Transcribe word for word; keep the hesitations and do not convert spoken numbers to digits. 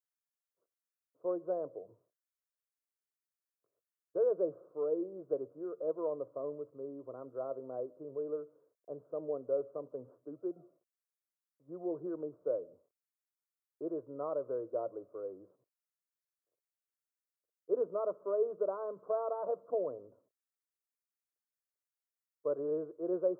For example, there is a phrase that if you're ever on the phone with me when I'm driving my eighteen-wheeler and someone does something stupid, you will hear me say, it is not a very godly phrase. It is not a phrase that I am proud I have coined, but it is, it is a